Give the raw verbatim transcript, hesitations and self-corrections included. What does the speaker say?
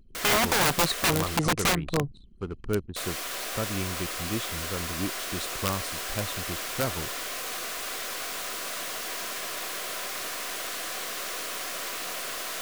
among other reasons, for the purpose of studying the conditions under which this class of passengers travel.